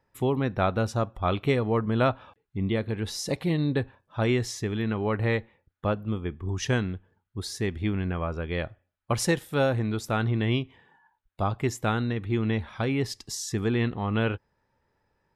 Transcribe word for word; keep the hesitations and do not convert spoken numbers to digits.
Four میں Dada Saheb Phalke award ملا. India کا جو سیکنڈ ہائیسٹ سویلین ایوارڈ ہے پدم وبھوشن، اس سے بھی انہیں نوازا گیا. اور صرف ہندوستان ہی نہیں، پاکستان نے بھی انہیں ہائیسٹ سویلین آنر